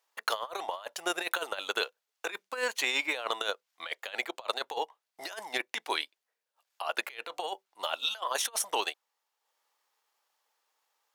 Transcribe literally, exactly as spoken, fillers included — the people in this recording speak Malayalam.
കാറ് മാറ്റുന്നതിനേക്കാൾ നല്ലത് റിപ്പയർ ചെയ്യുകയാണെന്ന് മെക്കാനിക് പറഞ്ഞപ്പോ ഞാൻ ഞെട്ടിപ്പോയി. അത് കേട്ടപ്പോ നല്ല ആശ്വാസം തോന്നി.